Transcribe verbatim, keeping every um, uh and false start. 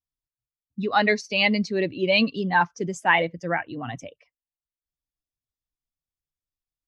you understand intuitive eating enough to decide if it's a route you want to take.